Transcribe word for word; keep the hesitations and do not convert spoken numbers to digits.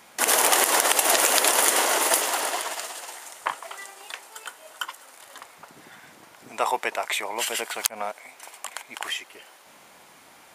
Da, ho petac și eu, lo petac să că na icușiche.